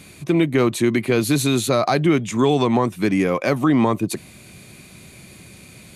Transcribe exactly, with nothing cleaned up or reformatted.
them to go to, because this is uh, I do a drill of the month video every month. It's a